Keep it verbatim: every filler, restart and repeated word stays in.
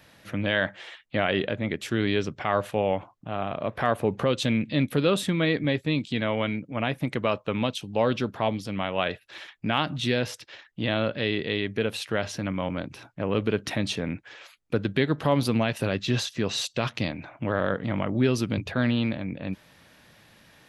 from there. Yeah, I, I think it truly is a powerful, uh, a powerful approach. And and for those who may may think, you know, when when I think about the much larger problems in my life, not just, you know, a a bit of stress in a moment, a little bit of tension, but the bigger problems in life that I just feel stuck in, where, you know, my wheels have been turning and and